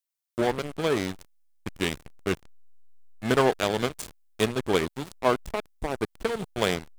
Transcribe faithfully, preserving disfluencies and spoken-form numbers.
Foreman glaze to Jason Fisher. Mineral elements in the glazes are touched by the kiln flame